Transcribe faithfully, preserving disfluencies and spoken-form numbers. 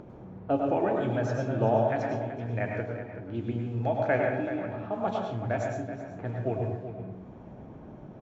A foreign investment law has been enacted, giving more clarity on how much investors can own.